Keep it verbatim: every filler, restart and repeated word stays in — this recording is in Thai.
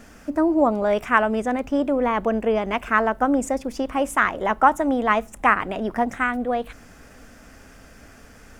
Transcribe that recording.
ไม่ต้องห่วงเลยค่ะเรามีเจ้าหน้าที่ดูแลบนเรือนะคะแล้วก็มีเสื้อชูชีพให้ใส่แล้วก็จะมีไลฟ์การ์ดเนี่ยอยู่ข้างๆด้วยค่ะ